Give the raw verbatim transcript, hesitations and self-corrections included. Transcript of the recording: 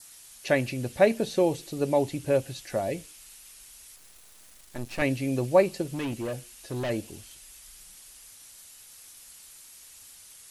changing the paper source to the multi-purpose tray, and changing the weight of media to labels.